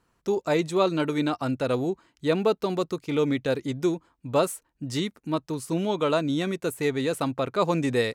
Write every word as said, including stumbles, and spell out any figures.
ಮತ್ತು ಐಜ್ವಾಲ್ ನಡುವಿನ ಅಂತರವು ಎಂಬತ್ತೊಂಬತ್ತು ಕಿಲೋಮೀಟರ್ ಇದ್ದು, ಬಸ್, ಜೀಪ್ ಮತ್ತು ಸುಮೋಗಳ ನಿಯಮಿತ ಸೇವೆಯ ಸಂಪರ್ಕ ಹೊಂದಿದೆ.